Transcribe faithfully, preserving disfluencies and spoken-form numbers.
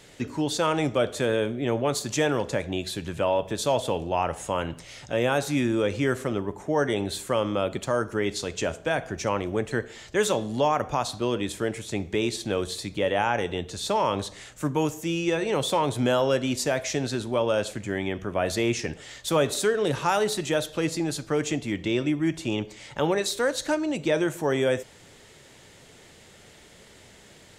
Cool sounding, but uh, you know, once the general techniques are developed, it's also a lot of fun. Uh, as you uh, hear from the recordings from uh, guitar greats like Jeff Beck or Johnny Winter, there's a lot of possibilities for interesting bass notes to get added into songs for both the uh, you know, song's melody sections as well as for during improvisation. So I'd certainly highly suggest placing this approach into your daily routine, and when it starts coming together for you, I